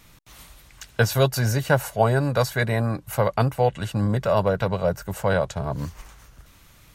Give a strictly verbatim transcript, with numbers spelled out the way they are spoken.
Es wird Sie sicher freuen, dass wir den verantwortlichen Mitarbeiter bereits gefeuert haben.